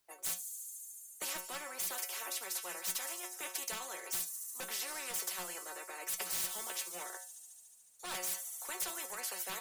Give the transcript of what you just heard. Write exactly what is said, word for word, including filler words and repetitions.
They have buttery soft cashmere sweaters starting at fifty dollars, luxurious Italian leather bags, and so much more. Plus, Quince only works with